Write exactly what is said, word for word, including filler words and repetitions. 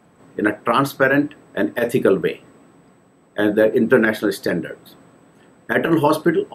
in a transparent and ethical way and the international standards. Atal Hospital